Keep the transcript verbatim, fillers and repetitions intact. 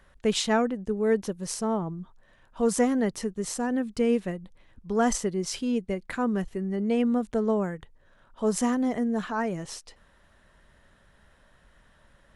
They shouted the words of a psalm, Hosanna to the Son of David, blessed is he that cometh in the name of the Lord, Hosanna in the highest.